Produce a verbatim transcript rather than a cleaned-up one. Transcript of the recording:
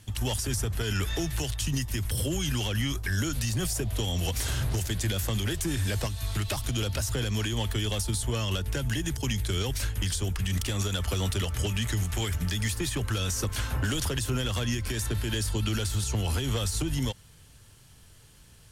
Worcester s'appelle Opportunité Pro. Il aura lieu le dix-neuf septembre. Pour fêter la fin de l'été, la par- le parc de la Passerelle à Mauléon accueillera ce soir la tablée des producteurs. Ils seront plus d'une quinzaine à présenter leurs produits que vous pourrez déguster sur place. Le traditionnel rallye équestre et pédestre de l'association Reva ce dimanche.